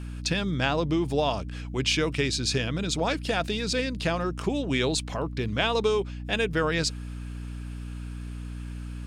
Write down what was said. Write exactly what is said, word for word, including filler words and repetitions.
Tim Malibu Vlog, which showcases him and his wife Kathy as they encounter cool wheels parked in Malibu and at various